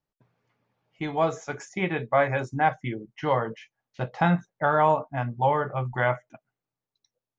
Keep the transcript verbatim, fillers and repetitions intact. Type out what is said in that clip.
He was succeeded by his nephew, George, the tenth Earl and Lord of Grafton.